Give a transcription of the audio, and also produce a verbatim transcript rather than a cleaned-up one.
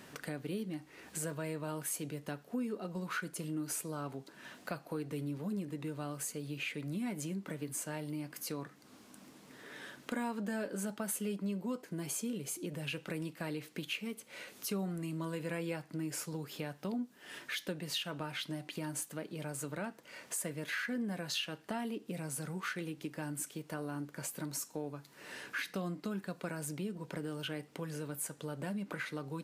короткое время завоевал себе такую оглушительную славу, какой до него не добивался еще ни один провинциальный актер. Правда, за последний год носились и даже проникали в печать темные маловероятные слухи о том, что бесшабашное пьянство и разврат совершенно расшатали и разрушили гигантский талант Костромского, что он только по разбегу продолжает пользоваться плодами прошлогодней